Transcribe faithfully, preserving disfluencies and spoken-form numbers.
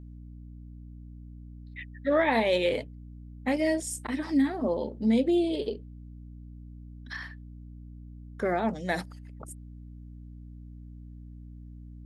Right. I guess I don't know. Maybe, girl, I don't know.